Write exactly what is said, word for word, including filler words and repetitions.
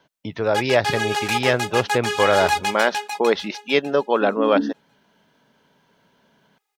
y todavía se emitirían dos temporadas más coexistiendo con la nueva serie.